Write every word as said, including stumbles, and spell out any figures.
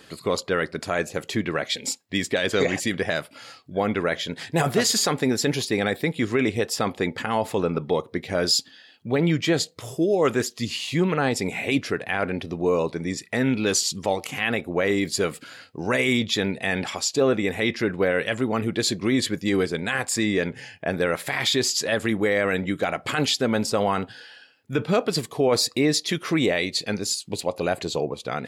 Of course, Derek, the tides have two directions. These guys only yeah. seem to have one direction. Now, this is something that's interesting, and I think you've really hit something powerful in the book, because when you just pour this dehumanizing hatred out into the world in these endless volcanic waves of rage and, and hostility and hatred, where everyone who disagrees with you is a Nazi and, and there are fascists everywhere and you got to punch them and so on. The purpose, of course, is to create, and this was what the left has always done,